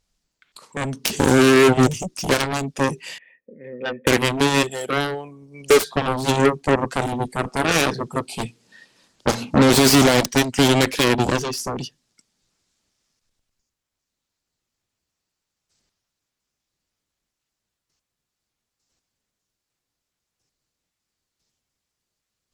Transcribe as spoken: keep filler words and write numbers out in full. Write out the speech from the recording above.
Con que definitivamente, la entregué me era un desconocido por calificar para eso, creo que no sé si la gente incluso me creería esa historia.